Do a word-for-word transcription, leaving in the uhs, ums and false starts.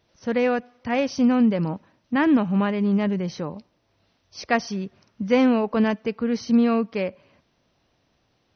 それを耐え忍んでも何の誉れになるでしょう。しかし、善を行って苦しみを受け、